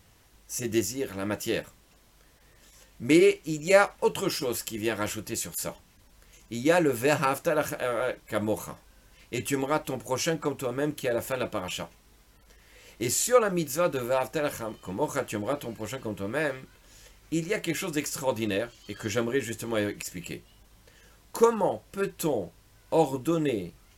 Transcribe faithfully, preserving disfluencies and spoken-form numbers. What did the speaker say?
ses désirs, la matière. Mais il y a autre chose qui vient rajouter sur ça. Il y a le ve'ahavta kamocha, et tu aimeras ton prochain comme toi-même, qui est à la fin de la paracha. Et sur la mitzvah de ve'ahavta kamocha, tu aimeras ton prochain comme toi-même, il y a quelque chose d'extraordinaire et que j'aimerais justement expliquer. Comment peut-on ordonner